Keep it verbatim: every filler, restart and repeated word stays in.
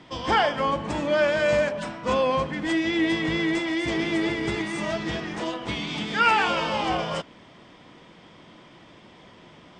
Et non pourrait go vivir.